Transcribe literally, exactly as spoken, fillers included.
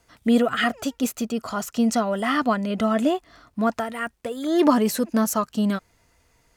मेरो आर्थिक स्थिति खस्किन्छ होला भन्ने डरले म त रातैभरि सुत्न सकिनँ।